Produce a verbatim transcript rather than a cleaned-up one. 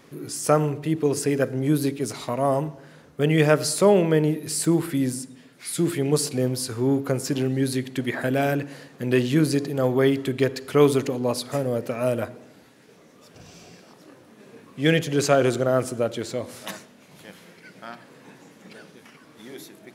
Some people say that music is haram. When you have so many Sufis, Sufi Muslims who consider music to be halal, and they use it in a way to get closer to Allah subhanahu wa ta'ala. You need to decide who's going to answer that yourself.